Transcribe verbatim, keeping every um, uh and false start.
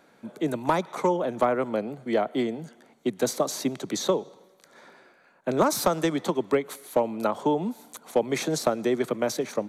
In the micro environment we are in, it does not seem to be so. And last Sunday, we took a break from Nahum for Mission Sunday with a message from